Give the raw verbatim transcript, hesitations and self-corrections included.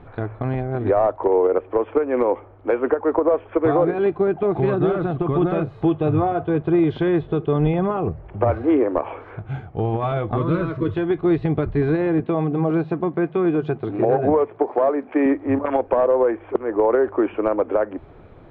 Kako nije veliko? Jako je rasprostranjeno. Ne znam kako je kod vas u Crnoj Gori. A veliko je to hiljadu osamsto puta dva, to je tri hiljade šesto, to nije malo. Pa nije malo. Ovaj, kod nas, ako će biti koji simpatizeri, to može se popet to i do četiri hiljade. Mogu vas pohvaliti, imamo parova iz Crne Gore koji su nama dragi